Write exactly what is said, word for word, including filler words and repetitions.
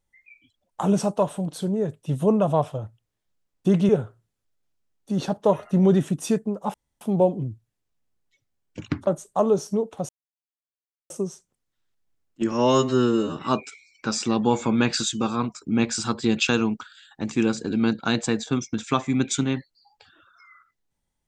Alles hat doch funktioniert. Die Wunderwaffe, die Gier, die, ich habe doch die modifizierten Affenbomben. Als alles nur passiert ist. Die Horde hat das Labor von Maxis überrannt. Maxis hatte die Entscheidung, entweder das Element hundertfünfzehn mit Fluffy mitzunehmen